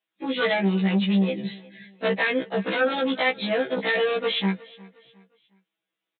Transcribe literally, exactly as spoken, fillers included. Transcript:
pujaran els anys vinents. Per tant, el preu de l'habitatge encara ha de baixar.